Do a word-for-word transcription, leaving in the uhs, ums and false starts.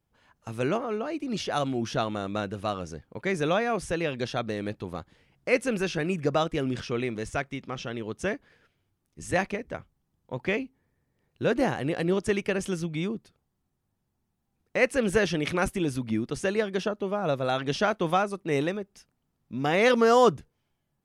אבל לא, לא הייתי נשאר מאושר מה, מהדבר הזה, אוקיי? זה לא היה עושה לי הרגשה באמת טובה. עצם זה שאני התגברתי על מכשולים והשגתי את מה שאני רוצה, זה הקטע, אוקיי? לא יודע, אני, אני רוצה להיכנס לזוגיות. עצם זה שנכנסתי לזוגיות עושה לי הרגשה טובה, אבל ההרגשה הטובה הזאת נעלמת מהר מאוד.